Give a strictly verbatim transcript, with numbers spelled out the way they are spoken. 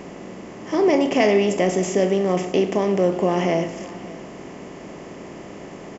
How many calories does a serving of Apom Berkuah have